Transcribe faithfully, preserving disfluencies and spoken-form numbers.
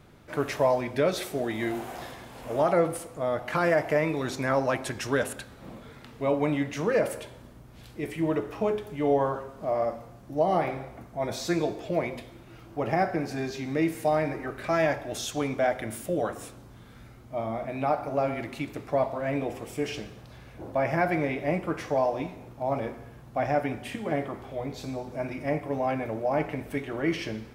Trolley does for you. A lot of uh, kayak anglers now like to drift. Well, when you drift, if you were to put your uh, line on a single point, what happens is you may find that your kayak will swing back and forth uh, and not allow you to keep the proper angle for fishing. By having an anchor trolley on it, by having two anchor points and the, and the anchor line in a Y configuration,